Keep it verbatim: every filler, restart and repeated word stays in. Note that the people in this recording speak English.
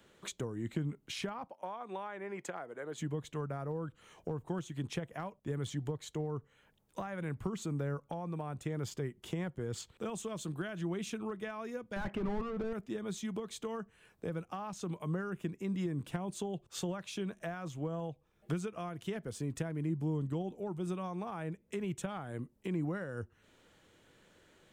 Bookstore. You can shop online anytime at M S U bookstore dot org, or of course you can check out the M S U Bookstore live and in person there on the Montana State campus. They also have some graduation regalia back in order there at the M S U Bookstore. They have an awesome American Indian Council selection as well. Visit on campus anytime you need blue and gold, or visit online anytime, anywhere.